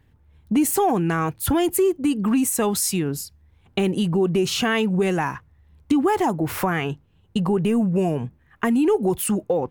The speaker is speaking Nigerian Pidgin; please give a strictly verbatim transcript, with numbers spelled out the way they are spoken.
The sun na twenty degrees Celsius and e go dey shine wella. The weather go fine, e go dey warm and e no go too hot.